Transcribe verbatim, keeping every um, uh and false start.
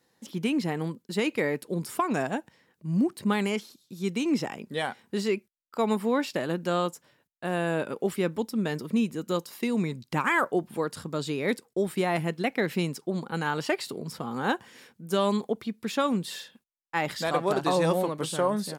je ding zijn. Om, zeker het ontvangen moet maar net je ding zijn. Ja. Dus ik kan me voorstellen dat uh, of jij bottom bent of niet, dat dat veel meer daarop wordt gebaseerd of jij het lekker vindt om anale seks te ontvangen dan op je persoons eigenschappen. Nou, er worden dus oh, heel veel persoons ja.